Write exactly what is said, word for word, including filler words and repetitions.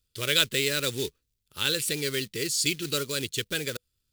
త్వరగా తయారవ్వు. ఆలస్యంగా వెళ్తే సీట్లు దొరకవని చెప్పాను కదా.